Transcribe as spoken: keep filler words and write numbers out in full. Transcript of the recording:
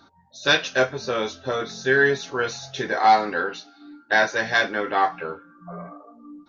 Such episodes posed serious risks to the islanders, as they had no doctor.